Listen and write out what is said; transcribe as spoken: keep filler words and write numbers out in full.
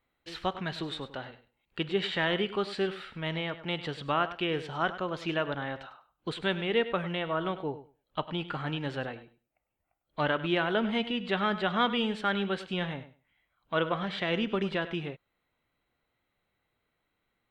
इस वक्त महसूस होता है कि जिस शायरी को सिर्फ मैंने अपने जज्बात के इजहार का वसीला बनाया था, उसमें मेरे पढ़ने वालों को अपनी कहानी नज़र आई। और अब ये आलम है कि जहाँ जहाँ भी इंसानी बस्तियाँ हैं और वहाँ शायरी पढ़ी जाती है,